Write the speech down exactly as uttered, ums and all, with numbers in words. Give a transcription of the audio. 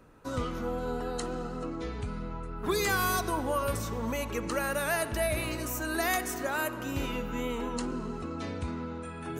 We are the ones who make it brighter days, so let's start giving.